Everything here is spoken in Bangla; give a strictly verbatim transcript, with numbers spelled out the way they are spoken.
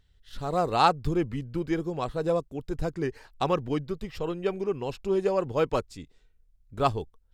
সারা রাত ধরে বিদ্যুৎ এরকম আসা যাওয়া করতে থাকলে আমার বৈদ্যুতিক সরঞ্জামগুলো নষ্ট হয়ে যাওয়ার ভয় পাচ্ছি। গ্রাহক